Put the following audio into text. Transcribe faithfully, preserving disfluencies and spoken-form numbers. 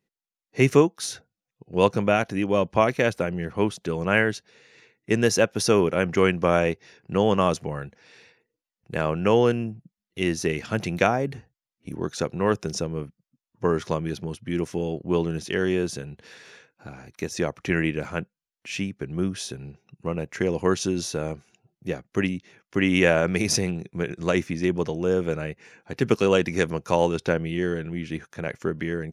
Hey folks, welcome back to the Wild Podcast. I'm your host, Dylan Ayers. In this episode, I'm joined by Nolan Osborne. Now, Nolan is a hunting guide. He works up north in some of British Columbia's most beautiful wilderness areas and uh, gets the opportunity to hunt sheep and moose and run a trail of horses. Uh, yeah, pretty pretty uh, amazing life he's able to live. And I, I typically like to give him a call this time of year, and we usually connect for a beer and